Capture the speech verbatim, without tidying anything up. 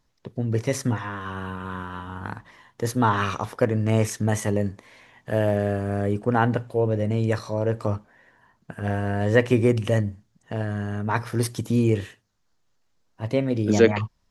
تكون بتسمع تسمع أفكار الناس مثلا. آه يكون عندك قوة بدنية خارقة. آه ذكي جدا. آه معاك فلوس كتير. هتعمل ايه ذكي. يعني؟